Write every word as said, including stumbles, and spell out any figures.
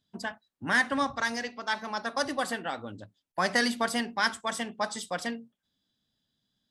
हुन्छ माटोमा प्राङ्गारिक पदार्थको मात्रा कति पर्सेन्ट रहेको हुन्छ पैंतालीस पर्सेन्ट पाँच पर्सेन्ट पच्चीस पर्सेन्ट